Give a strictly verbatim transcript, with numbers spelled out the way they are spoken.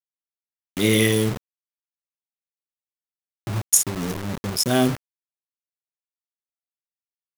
Eh, sí, vamos a pensar.